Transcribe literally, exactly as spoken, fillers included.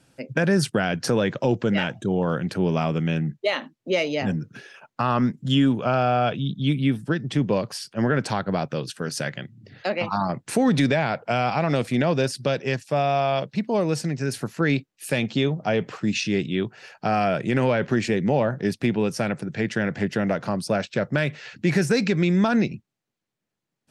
That is rad to like open yeah. that door and to allow them in. Yeah. Yeah. Yeah. And, um, you, uh, you, you've written two books and we're going to talk about those for a second. Okay. Uh, before we do that, uh, I don't know if you know this, but if, uh, people are listening to this for free, thank you. I appreciate you. Uh, you know who I appreciate more is people that sign up for the Patreon at patreon dot com slash Jeff May, because they give me money.